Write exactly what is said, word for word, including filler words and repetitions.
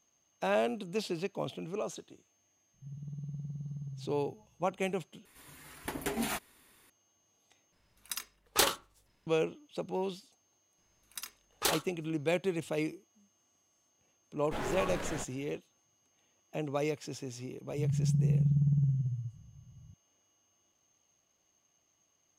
and this is a constant velocity. So, what kind of well, suppose I think it will be better if I plot z-axis here and y-axis is here, y-axis there.